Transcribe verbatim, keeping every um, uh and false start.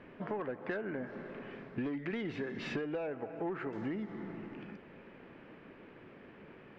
pour laquelle l'Église célèbre aujourd'hui